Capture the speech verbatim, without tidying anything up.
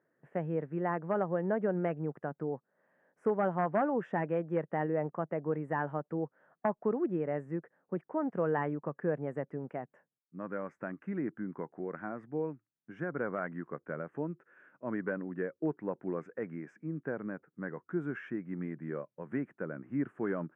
fehér világ valahol nagyon megnyugtató. Szóval, ha a valóság egyértelműen kategorizálható, akkor úgy érezzük, hogy kontrolláljuk a környezetünket. Na de aztán kilépünk a kórházból, zsebre vágjuk a telefont, amiben ugye ott lapul az egész internet, meg a közösségi média, a végtelen hírfolyam,